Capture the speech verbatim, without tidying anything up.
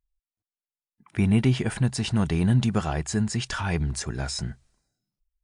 Venedig öffnet sich nur denen, die bereit sind, sich treiben zu lassen.